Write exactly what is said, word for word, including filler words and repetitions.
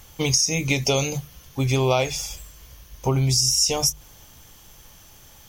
Mixé Get On With Your Life pour le musicien